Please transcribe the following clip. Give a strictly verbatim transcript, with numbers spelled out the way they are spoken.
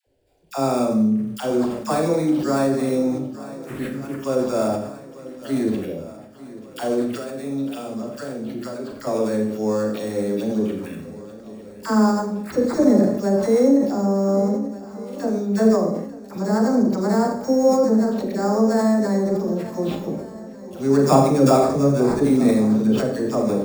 Um, I was finally driving. It was uh, three years ago. I was driving um, a friend who tried to Kalave for a language exam. A před třemi lety uh, jsem vedl kamaráda, kamarádku ze Hradce Králové na jazykovou zkoušku. We were talking about some of the city names in the Czech Republic.